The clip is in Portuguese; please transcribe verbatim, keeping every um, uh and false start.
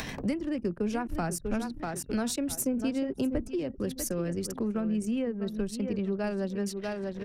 Dentro daquilo que eu já faço, que eu já faço, nós temos de sentir empatia pelas pessoas. Isto que o João dizia, das pessoas se sentirem julgadas às vezes